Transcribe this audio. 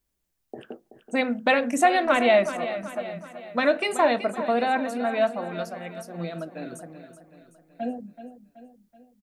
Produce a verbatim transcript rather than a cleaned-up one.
Sí, pero quizá yo no haría eso. Bueno, quién sabe, porque podría darles una vida fabulosa, ya que soy muy amante de los animales.